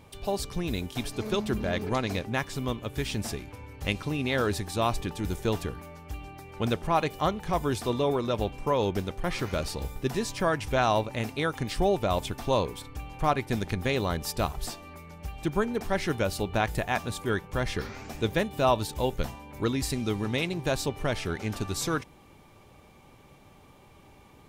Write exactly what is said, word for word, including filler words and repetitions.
Pulse cleaning keeps the filter bag running at maximum efficiency, and clean air is exhausted through the filter. When the product uncovers the lower level probe in the pressure vessel, the discharge valve and air control valves are closed. Product in the convey line stops. To bring the pressure vessel back to atmospheric pressure, the vent valve is open, releasing the remaining vessel pressure into the surge.